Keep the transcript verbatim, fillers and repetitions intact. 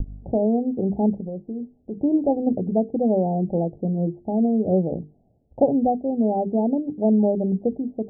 claims and controversies, the student government executive alliance election is finally over. Colton Becker Mirajaman won more than fifty-six